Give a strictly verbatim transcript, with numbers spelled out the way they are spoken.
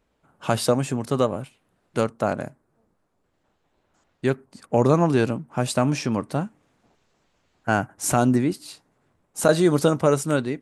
Haşlanmış yumurta da var. Dört tane. Yok, oradan alıyorum. Haşlanmış yumurta. Ha, sandviç. Sadece yumurtanın parasını ödeyip